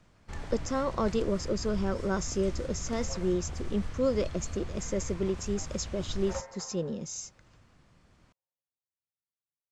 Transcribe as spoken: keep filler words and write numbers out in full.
A town audit was also held last year to assess ways to improve the estate accessibility, especially to seniors.